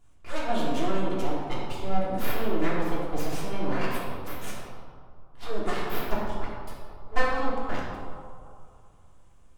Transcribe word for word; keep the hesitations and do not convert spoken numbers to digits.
Currently enjoying the job that appeared in three narrative position in life. He would